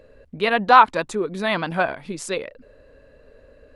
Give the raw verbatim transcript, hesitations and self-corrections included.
Get a doctor to examine her, he said.